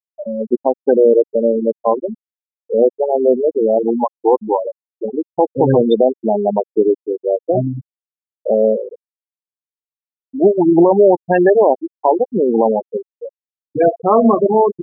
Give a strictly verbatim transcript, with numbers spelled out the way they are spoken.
birkaç kere öğretmen evine kaldım. Öğretmenlerine de yer bulmak zor bu arada. Yani çok çok önceden planlamak gerekiyor zaten. Ee, bu uygulama otelleri var. Hiç kaldın mı uygulama otelleri? Ya kalmadım o